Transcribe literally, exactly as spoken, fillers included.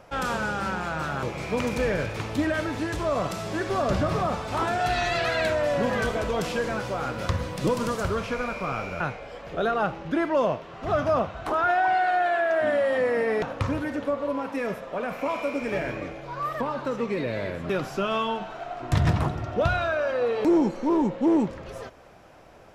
Vamos ver. Guilherme driblou. Driblou, jogou. Aê! Novo jogador chega na quadra. Novo jogador chega na quadra. Ah, olha lá. Driblou. Jogou. Aê! Drible de corpo do Matheus. Olha a falta do Guilherme. Falta do Guilherme. Atenção. Ué! Uh, uh, uh.